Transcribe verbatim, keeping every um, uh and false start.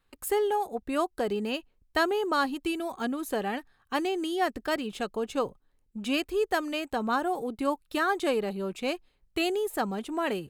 એક્સેલનો ઉપયોગ કરીને તમે માહિતીનું અનુસરણ અને નિયત કરી શકો છો, જેથી તમને તમારો ઉદ્યોગ ક્યાં જઈ રહ્યો છે તેની સમજ મળે.